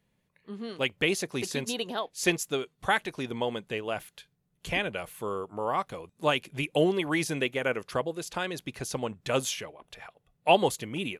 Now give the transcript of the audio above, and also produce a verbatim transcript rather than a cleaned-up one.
Mm-hmm. Like basically they since needing help. since the practically the moment they left Canada for Morocco, like the only reason they get out of trouble this time is because someone does show up to help almost immediately.